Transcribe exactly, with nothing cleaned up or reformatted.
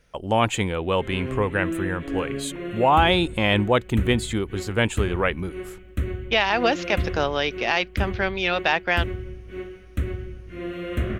launching a well-being program for your employees. Why and what convinced you it was eventually the right move? Yeah, I was skeptical. Like, I'd come from, you know, a background